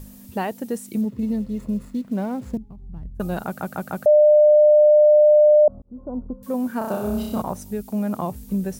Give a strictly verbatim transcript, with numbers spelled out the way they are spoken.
Pleite des Immobilienriesen Signa sind auch weitere Ak- Ak- Ak- Diese Entwicklung hat nicht nur Auswirkungen auf Investoren.